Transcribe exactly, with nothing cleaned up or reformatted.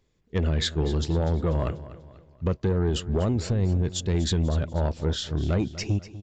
in high school is long gone, but there is one thing that stays in my office from nineteen